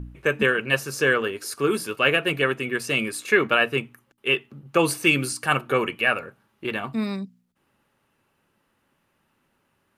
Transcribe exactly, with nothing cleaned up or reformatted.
that they're necessarily exclusive. Like, I think everything you're saying is true, but I think it those themes kind of go together, you know? Mm.